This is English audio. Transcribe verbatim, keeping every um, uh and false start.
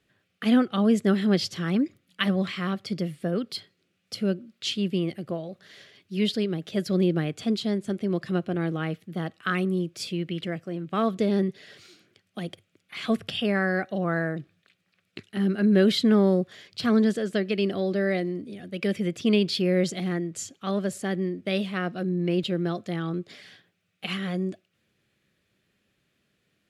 I don't always know how much time I will have to devote to achieving a goal. Usually my kids will need my attention. Something will come up in our life that I need to be directly involved in, like healthcare or um, emotional challenges as they're getting older, and you know they go through the teenage years, and all of a sudden they have a major meltdown, and